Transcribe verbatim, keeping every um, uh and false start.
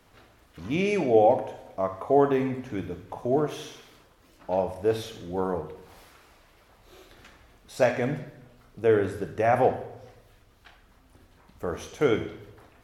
Ye walked according to the course of this world. Second, there is the devil. Verse two.